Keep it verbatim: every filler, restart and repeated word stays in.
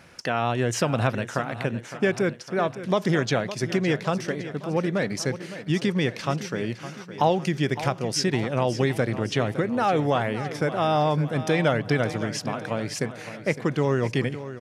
Uh, you know, someone having a crack, and yeah, I'd love to hear a joke. He said, "Give me a country." What do you mean? He said, "You give me a country, I'll give you the capital city, and I'll weave that into a joke." I went, "No way!" I said, um, and Dino, Dino's a really smart guy. He said, "Equatorial Guinea."